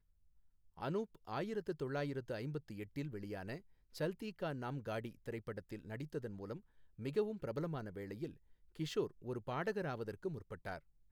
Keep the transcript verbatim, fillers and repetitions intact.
அனூப் ஆயிரத்து தொள்ளாயிரத்து ஐம்பத்து எட்டில் வெளியான சல்தீ கா நாம் காடி திரைப்படத்தில் நடித்ததன் மூலம் மிகவும் பிரபலமான வேளையில், கிஷோர் ஒரு பாடகராவதற்கு முற்பட்டார்.